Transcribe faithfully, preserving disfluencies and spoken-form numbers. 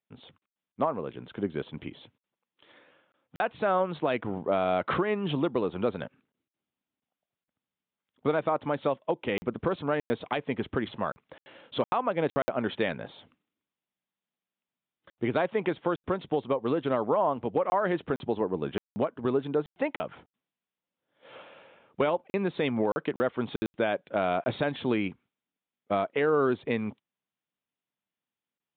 Non-religions could exist in peace. That sounds like uh, cringe liberalism, doesn't it? But then I thought to myself, okay, but the person writing this I think is pretty smart. So how am I going to try to understand this? Because I think his first principles about religion are wrong, but what are his principles about religion? What religion does he think of? Well, in the same work, it references that uh, essentially uh, errors in